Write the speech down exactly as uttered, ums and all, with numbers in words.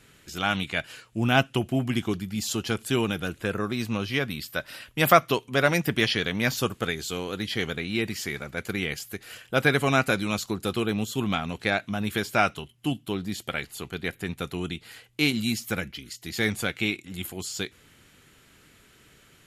islamica un atto pubblico di dissociazione dal terrorismo jihadista, mi ha fatto veramente piacere, mi ha sorpreso ricevere ieri sera da Trieste la telefonata di un ascoltatore musulmano che ha manifestato tutto il disprezzo per gli attentatori e gli stragisti, senza che gli fosse